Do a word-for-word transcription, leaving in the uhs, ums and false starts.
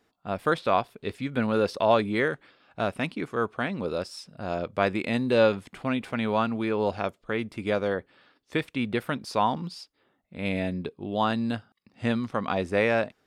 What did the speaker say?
Uh, first off, if you've been with us all year, uh, thank you for praying with us. Uh, by the end of twenty twenty-one, we will have prayed together fifty different Psalms and one hymn from Isaiah